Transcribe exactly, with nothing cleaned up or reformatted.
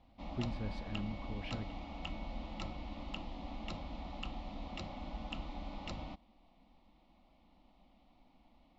Princess M. Khorshagi.